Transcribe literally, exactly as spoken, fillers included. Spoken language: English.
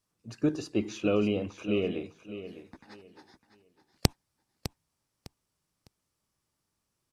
It's good to speak slowly and clearly.